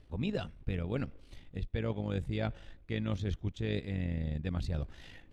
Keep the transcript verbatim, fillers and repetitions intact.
comida, pero bueno, espero, como decía, que no se escuche eh, demasiado.